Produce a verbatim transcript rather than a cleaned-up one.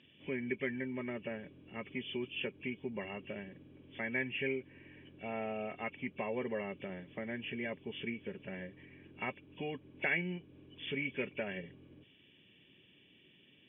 को इंडिपेंडेंट बनाता है, आपकी सोच शक्ति को बढ़ाता है, फाइनेंशियल आपकी पावर बढ़ाता है, फाइनेंशियली आपको फ्री करता है, आपको टाइम फ्री करता है।